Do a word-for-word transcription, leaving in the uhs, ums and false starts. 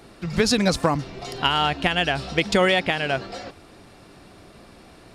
Visiting us from? Uh, Canada, Victoria, Canada.